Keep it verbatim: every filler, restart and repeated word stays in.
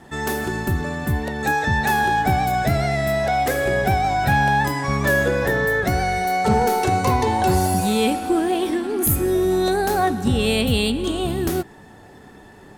về quê hương xưa về nghe